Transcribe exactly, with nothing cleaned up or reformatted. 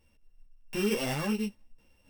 Det er ærgerligt.